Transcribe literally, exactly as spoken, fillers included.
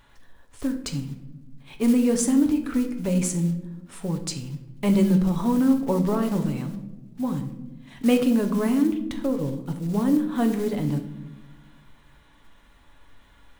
thirteen. In the Yosemite Creek Basin, fourteen. And in the Pohono or Bridal Veil, one, making a grand total of one hundred and